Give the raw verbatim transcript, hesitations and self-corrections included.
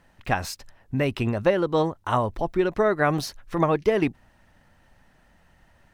Cast, making available our popular programs from our daily